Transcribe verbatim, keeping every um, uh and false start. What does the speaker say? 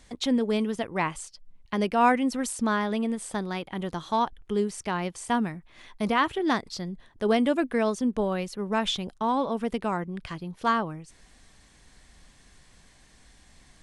and the wind was at rest, and the gardens were smiling in the sunlight under the hot blue sky of summer, and after luncheon the Wendover girls and boys were rushing all over the garden cutting flowers.